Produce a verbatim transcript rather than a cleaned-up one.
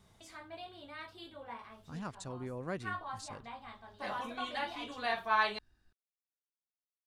I have told you already, I said. แต่คุณมีหน้าที่ดูแลไฟล์ไง